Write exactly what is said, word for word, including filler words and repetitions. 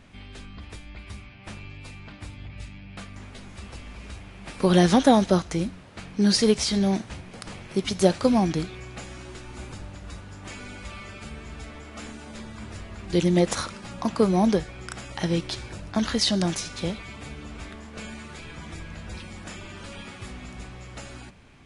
Pour la vente à emporter, nous sélectionnons les pizzas commandées, de les mettre en commande avec impression d'un ticket.